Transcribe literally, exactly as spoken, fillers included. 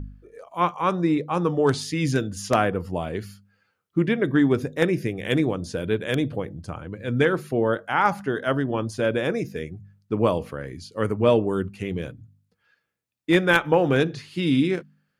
on the on the more seasoned side of life who didn't agree with anything anyone said at any point in time. And therefore, after everyone said anything, the well phrase or the well word came in. In that moment, he